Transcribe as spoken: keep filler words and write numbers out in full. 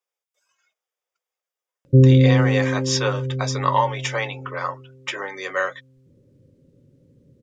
The area had served as an army training ground during the American